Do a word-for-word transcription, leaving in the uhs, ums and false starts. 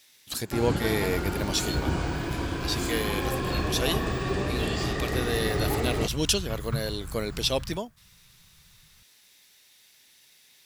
objetivo que, que tenemos que llevar. Así que lo tenemos ahí. Y aparte de, de afinarnos mucho, llegar con el, con el peso óptimo.